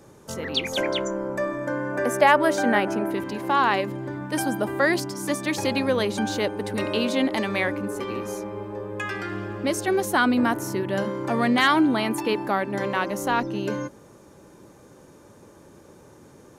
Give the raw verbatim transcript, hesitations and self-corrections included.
cities. Established in nineteen fifty-five, this was the first sister-city relationship between Asian and American cities. Mister Masami Matsuda, a renowned landscape gardener in Nagasaki,